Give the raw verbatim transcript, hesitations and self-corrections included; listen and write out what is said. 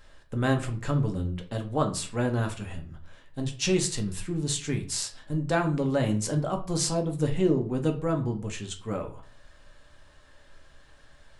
The man from Cumberland at once ran after him, and chased him through the streets, and down the lanes, and up the side of the hill where the bramble bushes grow.